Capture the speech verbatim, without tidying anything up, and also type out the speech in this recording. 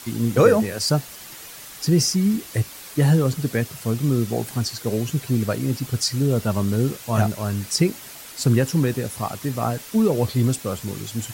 Jo, jo. Der. Så, så vil jeg sige, at jeg havde også en debat på folkemødet, hvor Franciska Rosenkilde var en af de partiledere, der var med, og, ja. en, og en ting, som jeg tog med derfra, det var, at ud over klimaspørgsmålet, som